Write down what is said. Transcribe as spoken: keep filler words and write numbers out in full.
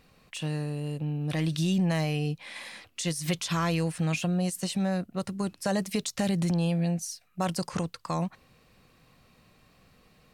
czy religijnej, czy zwyczajów, no, że my jesteśmy, bo to były zaledwie cztery dni, więc bardzo krótko.